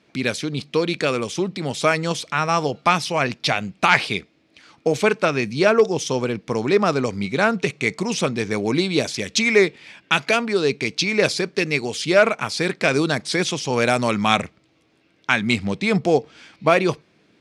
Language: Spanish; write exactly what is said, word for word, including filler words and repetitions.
inspiración histórica de los últimos años ha dado paso al chantaje. Oferta de diálogo sobre el problema de los migrantes que cruzan desde Bolivia hacia Chile a cambio de que Chile acepte negociar acerca de un acceso soberano al mar. Al mismo tiempo, varios